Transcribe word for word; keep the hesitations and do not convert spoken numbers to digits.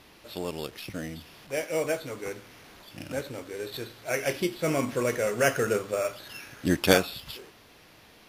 It's a little extreme. That, oh, that's no good. Yeah. That's no good. It's just, I, I keep some of them for like a record of... Uh, Your tests?